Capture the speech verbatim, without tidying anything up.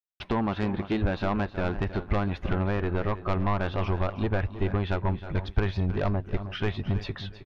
Toomas Hendrik Ilvese ametiajal tehtud plaanist renoveerida Rocca al Mares asuva Liberty mõisakompleks presidendi ametlikuks residentsiks.